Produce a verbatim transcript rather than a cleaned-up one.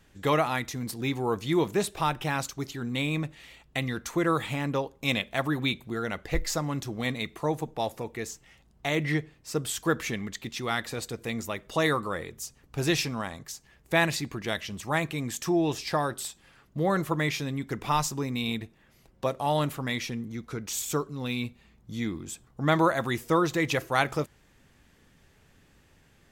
Go to iTunes, leave a review of this podcast with your name and your Twitter handle in it. Every week, we're going to pick someone to win a Pro Football Focus Edge subscription, which gets you access to things like player grades, position ranks, fantasy projections, rankings, tools, charts, more information than you could possibly need, but all information you could certainly use. Remember, every Thursday, Jeff Radcliffe